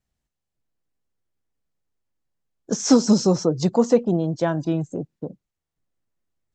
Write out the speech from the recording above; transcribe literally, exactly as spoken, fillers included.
そうそうそうそう、自己責任じゃん、人生って。